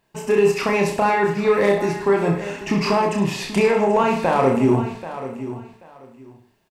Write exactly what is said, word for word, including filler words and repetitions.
that has transpired here at this prison to try to scare the life out of you.